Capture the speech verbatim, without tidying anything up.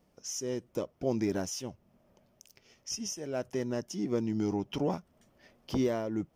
cette pondération. Si c'est l'alternative numéro trois qui a le